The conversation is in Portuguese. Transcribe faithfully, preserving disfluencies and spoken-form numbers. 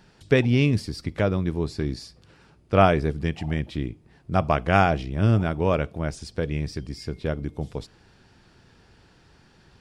experiências que cada um de vocês traz, evidentemente, na bagagem. Ana, agora, com essa experiência de Santiago de Compostela.